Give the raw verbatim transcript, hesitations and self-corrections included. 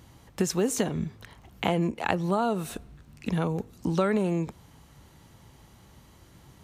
this wisdom. And I love, you know, learning